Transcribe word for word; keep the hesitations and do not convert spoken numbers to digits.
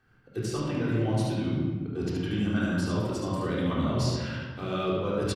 It's something that he wants to do. It's between him and himself. It's not for anyone else. Uh, but it's